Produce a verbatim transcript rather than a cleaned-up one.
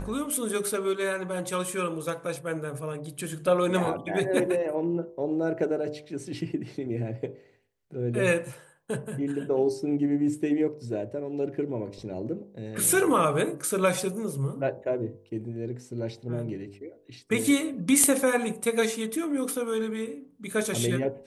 Takılıyor musunuz yoksa böyle yani ben çalışıyorum uzaklaş benden falan git çocuklarla oynama Ya ben gibi. öyle on, onlar kadar açıkçası şey değilim yani. Böyle Evet. ille de olsun gibi bir isteğim yoktu zaten. Onları kırmamak için aldım. Kısır Ee, mı abi? Kısırlaştırdınız mı? ben- tabii kedileri kısırlaştırman Evet. gerekiyor. İşte Peki bir seferlik tek aşı yetiyor mu yoksa böyle bir birkaç aşı? ameliyat